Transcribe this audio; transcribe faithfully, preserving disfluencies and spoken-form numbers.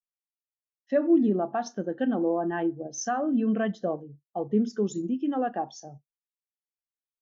Feu bullir la pasta de caneló en aigua, sal i un raig d'oli, el temps que us indiquin a la capsa.